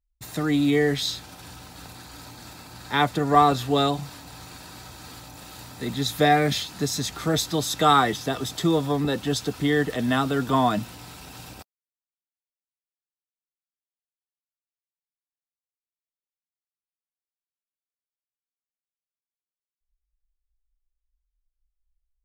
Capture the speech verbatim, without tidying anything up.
three years after Roswell. They just vanished. This is Crystal Skies. That was two of them that just appeared, and now they're gone.